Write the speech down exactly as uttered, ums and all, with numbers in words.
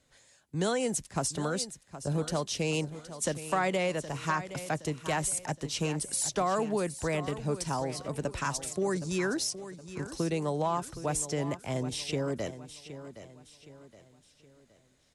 Millions of customers, Millions of customers. The hotel chain the hotel said chain Friday that the hack Friday affected Friday guests at the chain's Starwood-branded hotels Starwood over the past four years, four years including Aloft, Westin, and Sheraton.